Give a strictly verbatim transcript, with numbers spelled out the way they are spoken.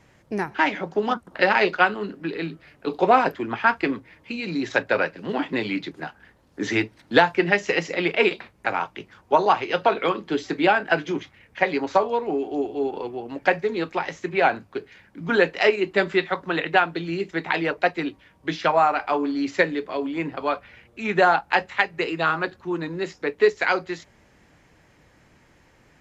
نعم. هاي حكومة، هاي قانون القضاة والمحاكم هي اللي صدرته، مو احنا اللي جبناه. زين، لكن هسه اسالي اي عراقي والله اطلعوا انتم استبيان، ارجوش خلي مصور ومقدم يطلع استبيان يقول لك اي تنفيذ حكم الاعدام باللي يثبت عليه القتل بالشوارع او اللي يسلب او اللي ينهب، اذا اتحدى اذا ما تكون النسبه تسعة وتسعين